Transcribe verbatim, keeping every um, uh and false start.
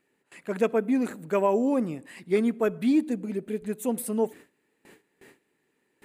когда побил их в Гаваоне, и они побиты были пред лицом сынов